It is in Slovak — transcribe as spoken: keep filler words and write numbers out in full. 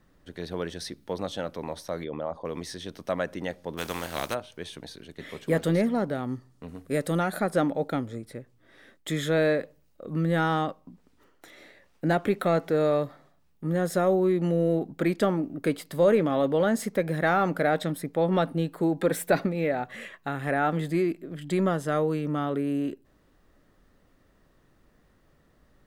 že keď hovoríš, že si poznačená to nostalgiou, melanchóliou, myslíš, že to tam aj ty nejak podvedome hľadáš? Vieš, čo myslíš, že keď počúvaš? Ja to nehľadám. Uh-huh. Ja to nachádzam okamžite. Čiže mňa napríklad mňa zaujímu pri tom, keď tvorím, alebo len si tak hrám, kráčam si po hmatníku prstami a, a hrám, vždy, vždy ma zaujímali